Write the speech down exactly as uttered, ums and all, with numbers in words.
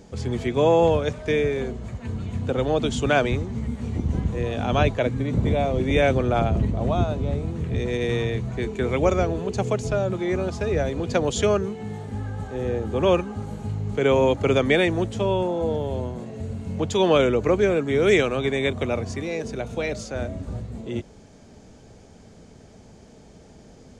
Significó este terremoto y tsunami, eh, además hay características hoy día con la agua que hay, eh, que, que recuerdan con mucha fuerza lo que vieron ese día. Hay mucha emoción, eh, dolor, pero, pero también hay mucho, mucho como de lo propio del Biobío, ¿no? Que tiene que ver con la resiliencia, la fuerza. Y